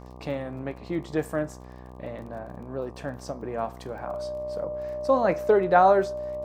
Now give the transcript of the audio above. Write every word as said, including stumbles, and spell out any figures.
can make a huge difference and, uh, and really turn somebody off to a house. So it's only like thirty dollars.